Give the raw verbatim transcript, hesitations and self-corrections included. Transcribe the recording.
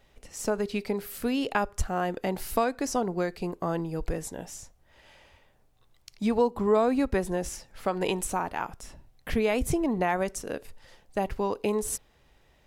so that you can free up time and focus on working on your business. You will grow your business from the inside out, creating a narrative that will inspire